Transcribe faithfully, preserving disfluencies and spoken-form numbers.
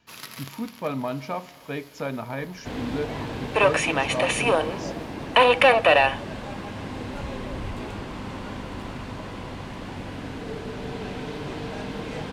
Die Footballmannschaft trägt seine Heimspiele im Próxima estación, Alcántara.